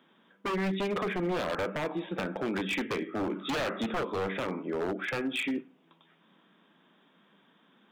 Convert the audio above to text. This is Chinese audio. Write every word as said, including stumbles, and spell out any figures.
位于今克什米尔的巴基斯坦控制区北部吉尔吉特河上游山区。